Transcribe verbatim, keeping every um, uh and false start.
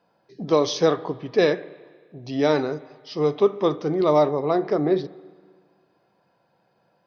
Del cercopitec, Diana, sobretot per tenir la barba blanca més llarga.